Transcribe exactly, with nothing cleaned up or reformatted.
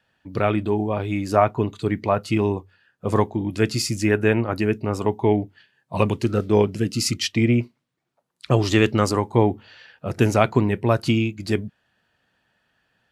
brali do úvahy zákon, ktorý platil v roku dvetisícjeden a devätnásť rokov, alebo teda do dvetisícštyri a už devätnásť rokov ten zákon neplatí, kde